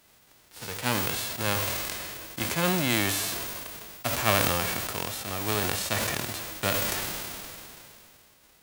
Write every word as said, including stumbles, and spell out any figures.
to the canvas. Now, you can use a palette knife, of course, and I will in a second, but